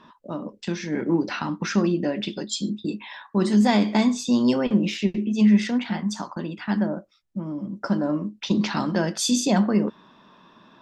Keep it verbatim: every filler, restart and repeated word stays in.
呃，就是乳糖不受益的这个群体，我就在担心，因为你是毕竟是生产巧克力，它的嗯，可能品尝的期限会有。